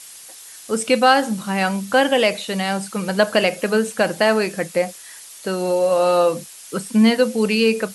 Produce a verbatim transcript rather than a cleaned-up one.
उसके पास भयंकर कलेक्शन है, उसको मतलब कलेक्टिबल्स करता है वो इकट्ठे। तो उसने तो पूरी एक